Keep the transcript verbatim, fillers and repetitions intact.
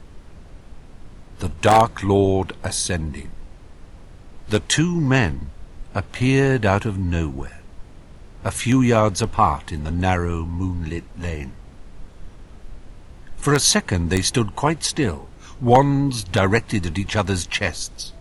The Dark Lord ascending. The two men appeared out of nowhere, a few yards apart in the narrow moonlit lane. For a second they stood quite still, wands directed at each other's chests,